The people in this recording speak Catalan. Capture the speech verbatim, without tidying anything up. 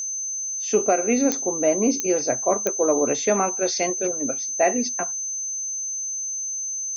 Supervisa els convenis i els acords de col·laboració amb altres centres universitaris en funció de la llei.